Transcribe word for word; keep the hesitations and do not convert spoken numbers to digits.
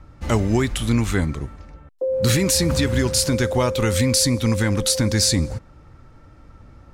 A oito de novembro. De vinte e cinco de abril de setenta e quatro a vinte e cinco de novembro de setenta e cinco.